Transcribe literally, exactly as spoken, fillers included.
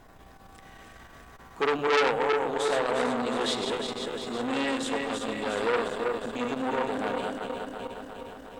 그러므로 목사가 되는 이것이 은혜에 속하기 위하여 믿음으로 되나니